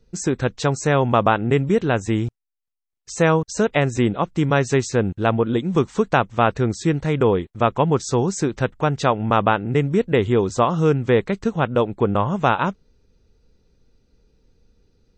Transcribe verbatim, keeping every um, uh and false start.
Sự thật trong S E O mà bạn nên biết là gì? S E O, Search Engine Optimization, là một lĩnh vực phức tạp và thường xuyên thay đổi, và có một số sự thật quan trọng mà bạn nên biết để hiểu rõ hơn về cách thức hoạt động của nó và áp